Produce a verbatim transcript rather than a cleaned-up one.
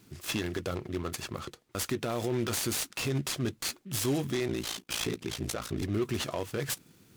vielen Gedanken, die man sich macht. Es geht darum, dass das Kind mit so wenig schädlichen Sachen wie möglich aufwächst